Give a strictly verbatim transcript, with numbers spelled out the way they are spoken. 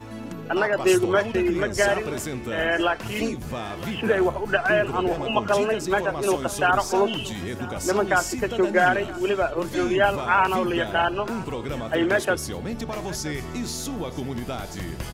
annaga deegaanka ma gaarin laakiin siday wax u dhaceen aan wax u maqalnay meeshaas inuu khasaaro culus nimankaas ka soo gaaray waliba horjoogayaal caan ah oo la yaqaano ay meeshaas especialmente para você e sua comunidade.